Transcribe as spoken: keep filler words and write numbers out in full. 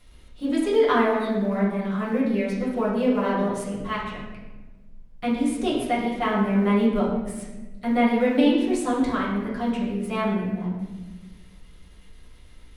He visited Ireland more than a hundred years before the arrival of Saint Patrick, and he states that he found there many books, and that he remained for some time in the country examining them.